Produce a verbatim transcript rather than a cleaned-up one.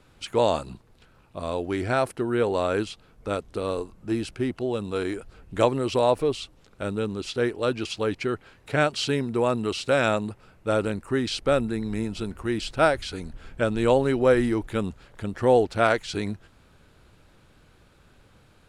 It's gone. Uh, we have to realize that uh, these people in the governor's office and in the state legislature can't seem to understand that increased spending means increased taxing, and the only way you can control taxing